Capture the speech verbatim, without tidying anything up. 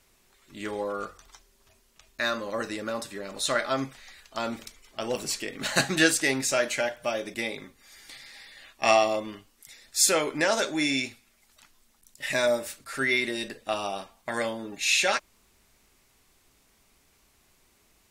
your ammo, or the amount of your ammo. Sorry, I'm, I'm, I love this game. I'm just getting sidetracked by the game. Um, so now that we have created uh, our own shot,